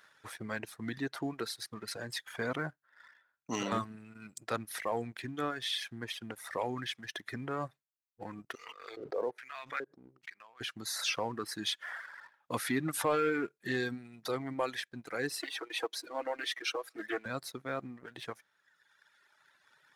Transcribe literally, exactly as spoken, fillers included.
für meine Familie tun, das ist nur das einzig Faire. Mhm. Ähm, dann Frau und Kinder. Ich möchte 'ne Frau und ich möchte Kinder und, äh, darauf hinarbeiten. Genau, ich muss schauen, dass ich auf jeden Fall, ähm, sagen wir mal, ich bin dreißig und ich habe es immer noch nicht geschafft, Millionär zu werden, will ich auf